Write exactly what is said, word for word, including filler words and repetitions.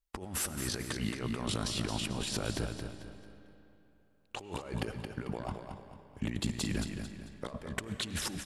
pour enfin les accueillir dans un silence maussade. Trop raide, le bras, lui dit-il. Rappelle-toi qu'il faut